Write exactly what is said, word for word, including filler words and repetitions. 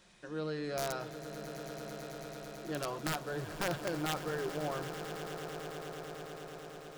Really, uh, you know, not very, not very warm.